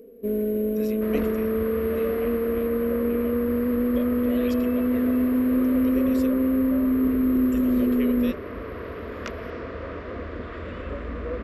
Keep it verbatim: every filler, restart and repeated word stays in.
Does he make it?